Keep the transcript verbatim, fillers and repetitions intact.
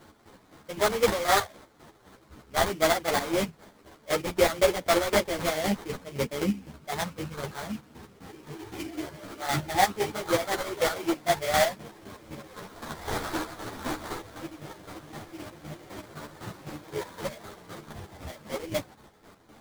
एकदम बड़ा गाड़ी बड़ा बनाइए और देखिए अंदर का दरवाजा कैसा है किसने बताइए कहाँ से होता है कहाँ से इसमें ज़्यादा नहीं गाड़ी जितना गया है